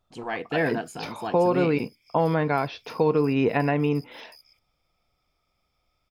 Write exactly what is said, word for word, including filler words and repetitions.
right there. That sounds totally, like totally. Oh my gosh, totally. And I mean,